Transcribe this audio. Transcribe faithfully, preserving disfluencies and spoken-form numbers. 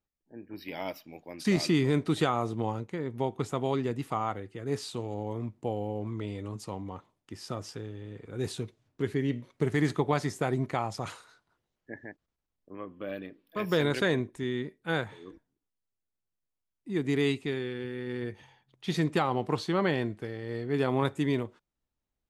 entusiasmo, Sì, sì, quant'altro. entusiasmo anche, vo- questa voglia di fare che adesso è un po' meno, insomma, chissà se adesso preferi- preferisco quasi stare in casa. Va bene, Va è bene, sempre senti, eh, bello. io direi che ci sentiamo prossimamente, vediamo un attimino.